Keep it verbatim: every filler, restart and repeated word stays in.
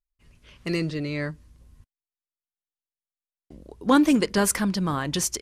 An engineer. One thing that does come to mind, just